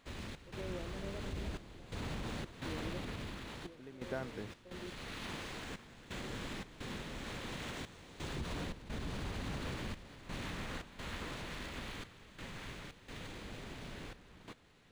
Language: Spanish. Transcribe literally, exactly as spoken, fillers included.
Limitantes.